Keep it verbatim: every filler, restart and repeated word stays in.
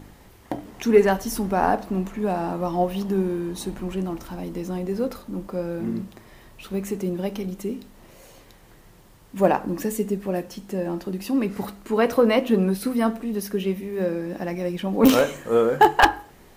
tous les artistes sont pas aptes non plus à avoir envie de se plonger dans le travail des uns et des autres. Donc euh, mmh. je trouvais que c'était une vraie qualité. Voilà, donc ça c'était pour la petite euh, introduction. Mais pour, pour être honnête, je ne me souviens plus de ce que j'ai vu euh, à la Galerie Chambon. Ouais, ouais, ouais.